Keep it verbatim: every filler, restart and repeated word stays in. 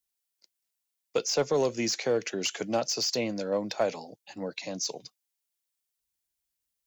But several of these characters could not sustain their own title and were cancelled.